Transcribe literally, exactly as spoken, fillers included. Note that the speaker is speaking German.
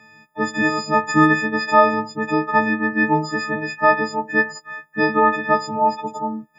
Es geht es natürliche Gestaltungsmittel keine Bewegungsgeschwindigkeit des Objekts, eindeutig zum Ausdruck kommen.